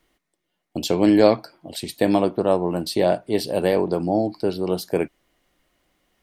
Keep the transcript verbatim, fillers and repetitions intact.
En segon lloc, el sistema electoral valencià és hereu de moltes de les característiques